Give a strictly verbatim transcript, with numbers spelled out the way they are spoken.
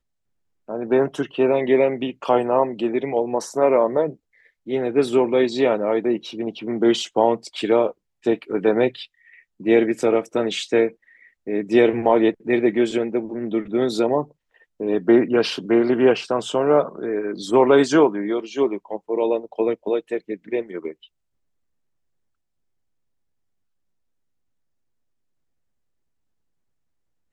Hani benim Türkiye'den gelen bir kaynağım, gelirim olmasına rağmen yine de zorlayıcı yani. Ayda iki bin iki bin beş yüz pound kira tek ödemek. Diğer bir taraftan işte e, diğer maliyetleri de göz önünde bulundurduğun zaman e, be- yaş, belirli bir yaştan sonra e, zorlayıcı oluyor, yorucu oluyor. Konfor alanı kolay kolay terk edilemiyor belki.